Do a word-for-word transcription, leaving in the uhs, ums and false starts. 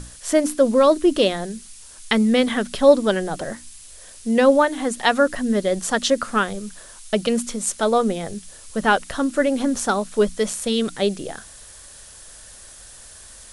Since the world began, and men have killed one another, no one has ever committed such a crime against his fellow man without comforting himself with this same idea.